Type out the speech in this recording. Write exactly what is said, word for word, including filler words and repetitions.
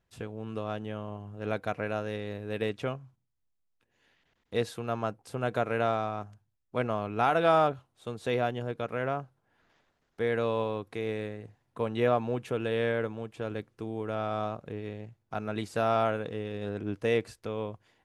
segundo año de la carrera de Derecho. Es una, ma- es una carrera, bueno, larga, son seis años de carrera, pero que conlleva mucho leer, mucha lectura, eh, analizar eh, el texto.